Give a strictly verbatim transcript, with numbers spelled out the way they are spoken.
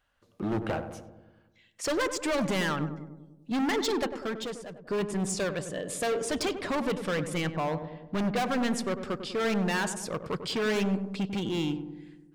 look at. So let's drill down. You mentioned the purchase of goods and services. So, so take COVID, for example, when governments were procuring masks or procuring P P E.